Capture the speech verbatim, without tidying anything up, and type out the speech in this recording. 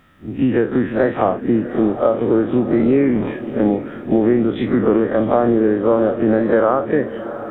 i assolutamente pienieri, stiamo muovendoci qui per le campagne delle zone appena liberate,